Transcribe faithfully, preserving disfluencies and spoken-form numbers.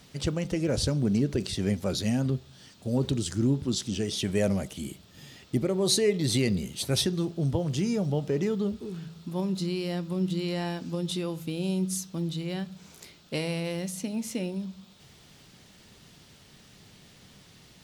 É uma integração bonita que se vem fazendo com outros grupos que já estiveram aqui. E para você, Elisiane, está sendo um bom dia, um bom período? Bom dia, bom dia, bom dia, ouvintes, bom dia. É, sim, sim.